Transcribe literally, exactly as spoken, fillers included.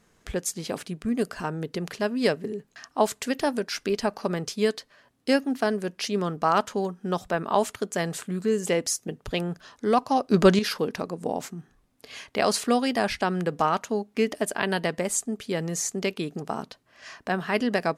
plötzlich auf die Bühne kam mit dem Klavier will. Auf Twitter wird später kommentiert, irgendwann wird Szymon Bartow noch beim Auftritt seinen Flügel selbst mitbringen, locker über die Schulter geworfen. Der aus Florida stammende Bartow gilt als einer der besten Pianisten der Gegenwart. Beim Heidelberger